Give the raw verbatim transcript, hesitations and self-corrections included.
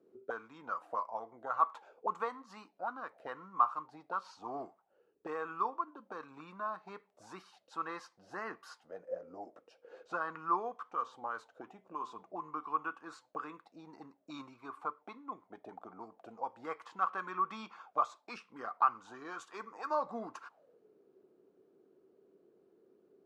Berliner vor Augen gehabt, und wenn Sie anerkennen, machen Sie das so. Der lobende Berliner hebt sich zunächst selbst, wenn er lobt. Sein Lob, das meist kritiklos und unbegründet ist, bringt ihn in innige Verbindung mit dem gelobten Objekt nach der Melodie: Was ich mir ansehe, ist eben immer gut.